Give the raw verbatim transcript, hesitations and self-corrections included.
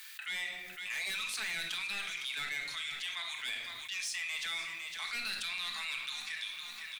တွင်နိုင်ငံလုံးဆိုင်ရာကျောင်းသားလူညီလာခံခေါ်ယူကျင်းပဖို့အတွက်ပြင်ဆင်နေကြောင်းဘာကသာကျောင်းသားကောင်းတို့